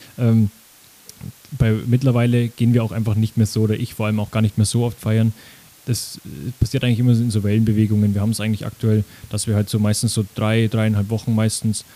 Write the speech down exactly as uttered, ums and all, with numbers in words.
Ähm, bei, mittlerweile gehen wir auch einfach nicht mehr so, oder ich vor allem auch gar nicht mehr so oft feiern. Das passiert eigentlich immer in so Wellenbewegungen. Wir haben es eigentlich aktuell, dass wir halt so meistens so drei, dreieinhalb Wochen meistens